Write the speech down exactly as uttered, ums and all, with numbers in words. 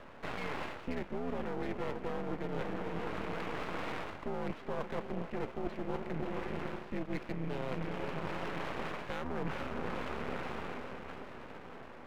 Keep it going on our way back down. We're going to go and stock up and get a closer look and see if we can uh, hammer them.